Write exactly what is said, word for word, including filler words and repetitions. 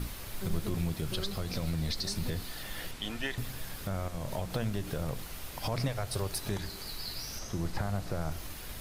нөгөө дүрмүүд явж байгаа хоёлын өмнө ярьжсэн те. Энэ дээр одоо ингээд хоолны газрууд дээр зүгээр цаанаасаа